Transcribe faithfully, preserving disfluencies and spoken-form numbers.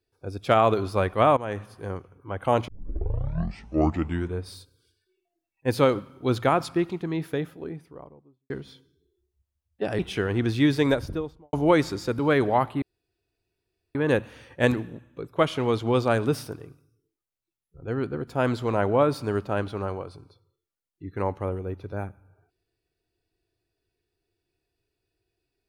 As a child, it was like, wow, my, you know, my conscience or to do this. And so was God speaking to me faithfully throughout all those years? Yeah, sure. And he was using that still small voice that said, the way, walk you in it. And the question was, was I listening? There were, there were times when I was, and there were times when I wasn't. You can all probably relate to that.